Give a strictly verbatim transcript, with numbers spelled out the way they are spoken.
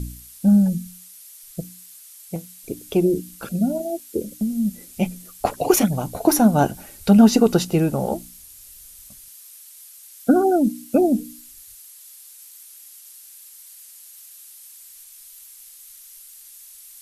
うん。やっていけるかなって。うん。え、ココさんはココさんはどんなお仕事してるの？うん、うん。